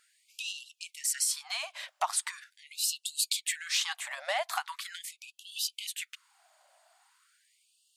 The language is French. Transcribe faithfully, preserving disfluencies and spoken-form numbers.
est, est assassiné, parce que, on le sait tous, qui tue le chien tue le maître, donc il n'en faut pas plus, et stupide.